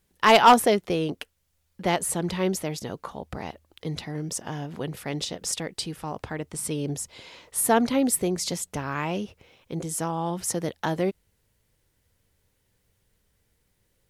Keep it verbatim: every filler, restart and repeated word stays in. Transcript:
I also think that sometimes there's no culprit in terms of when friendships start to fall apart at the seams. Sometimes things just die and dissolve so that other